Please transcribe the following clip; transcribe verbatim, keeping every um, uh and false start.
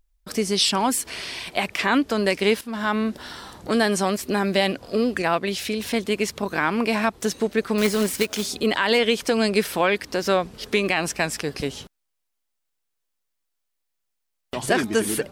diese Chance erkannt und ergriffen haben. Und ansonsten haben wir ein unglaublich vielfältiges Programm gehabt. Das Publikum ist uns wirklich in alle Richtungen gefolgt. Also ich bin ganz, ganz glücklich. Ich sage, das